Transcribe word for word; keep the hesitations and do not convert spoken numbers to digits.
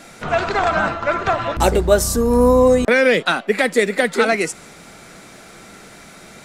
అటు bus record చేయి record చేయి అలాగే